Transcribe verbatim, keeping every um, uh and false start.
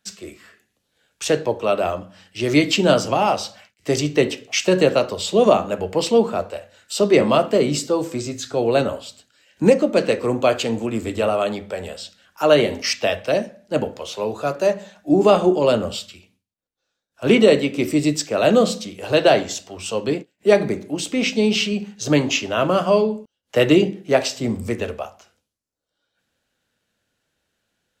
Předpokládám, že většina z vás, kteří teď čtete tato slova nebo posloucháte, v sobě máte jistou fyzickou lenost. Nekopete krumpáčem kvůli vydělávání peněz, ale jen čtete nebo posloucháte úvahu o lenosti. Lidé díky fyzické lenosti hledají způsoby, jak být úspěšnější s menší námahou, tedy jak s tím vydrbat.